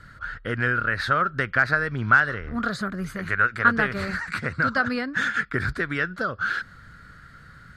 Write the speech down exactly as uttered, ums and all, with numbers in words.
en el resort de casa de mi madre. Un resort, dice. Que no, que no Anda, te, que, que no, tú también. Que no te miento.